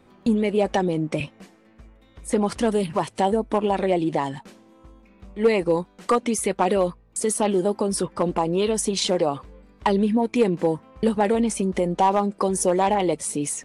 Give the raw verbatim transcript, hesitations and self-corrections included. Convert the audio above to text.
Inmediatamente se mostró devastado por la realidad. Luego, Coti se paró, se saludó con sus compañeros y lloró. Al mismo tiempo, los varones intentaban consolar a Alexis.